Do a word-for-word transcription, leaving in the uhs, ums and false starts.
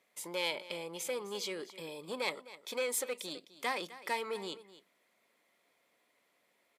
ですね、えー、にせんにじゅうにねん記念すべきだいいっかいめに